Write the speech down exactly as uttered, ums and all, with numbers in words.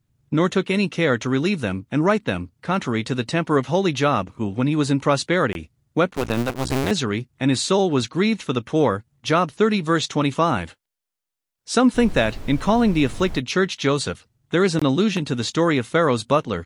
nor took any care to relieve them and right them, contrary to the temper of holy Job, who, when he was in prosperity, wept with him that was in misery, and his soul was grieved for the poor. Job thirty verse twenty-five. Some think that, in calling the afflicted church Joseph, there is an allusion to the story of Pharaoh's butler,